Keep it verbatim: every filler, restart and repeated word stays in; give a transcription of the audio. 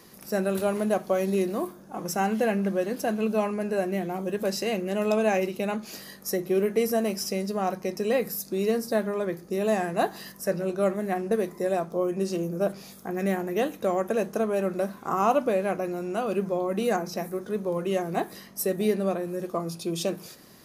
Central government appoint ചെയ്യുന്നു. അവസാനത്തെ രണ്ട് പേരും സെൻട്രൽ ഗവൺമെൻറ് തന്നെയാണ്. അവർ പക്ഷേ എങ്ങനെയുള്ളവരായിരിക്കണം? സെക്യൂരിറ്റീസ് ആൻഡ് എക്സ്ചേഞ്ച് മാർക്കറ്റിലെ എക്സ്പീരിയൻസ്ഡ് ആയിട്ടുള്ള വ്യക്തികളെയാണ് സെൻട്രൽ ഗവൺമെൻറ് രണ്ട് വ്യക്തികളെ അപ്പോയിൻറ്റ് ചെയ്യുന്നത്. അങ്ങനെയാണെങ്കിൽ ടോട്ടൽ എത്ര പേരുണ്ട്? ആറ് പേരടങ്ങുന്ന ഒരു ബോഡിയാണ്, സ്റ്റാറ്റ്യൂട്ടറി ബോഡിയാണ് സെബി എന്ന് പറയുന്ന ഒരു കോൺസ്റ്റിറ്റ്യൂഷൻ.